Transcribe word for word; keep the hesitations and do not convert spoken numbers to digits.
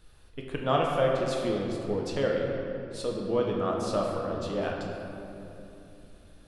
It could not affect his feelings towards Harry, so the boy did not suffer as yet.